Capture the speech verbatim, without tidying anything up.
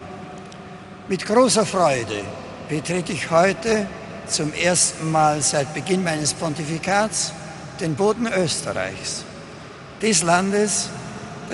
Mit großer Freude betrete ich heute zum ersten Mal seit Beginn meines Pontifikats den Boden Österreichs, des Landes,